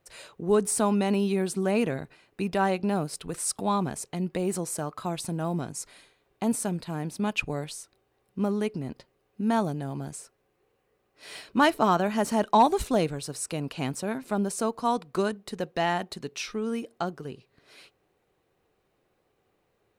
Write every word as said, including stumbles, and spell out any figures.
would so many years later be diagnosed with squamous and basal cell carcinomas, and sometimes, much worse, malignant melanomas. My father has had all the flavors of skin cancer, from the so-called good to the bad to the truly ugly.